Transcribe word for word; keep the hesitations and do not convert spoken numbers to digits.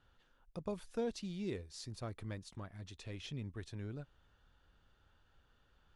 Above thirty years since I commenced my agitation in Britannula.